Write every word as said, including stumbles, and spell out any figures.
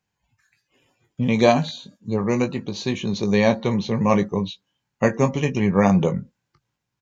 In a gas, the relative positions of the atoms or molecules are completely random.